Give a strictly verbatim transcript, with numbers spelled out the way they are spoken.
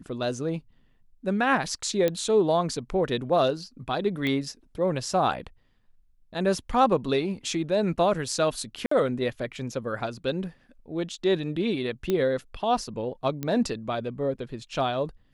for Leslie. The mask she had so long supported was, by degrees, thrown aside, and as probably she then thought herself secure in the affections of her husband, which did indeed appear, if possible, augmented by the birth of his child,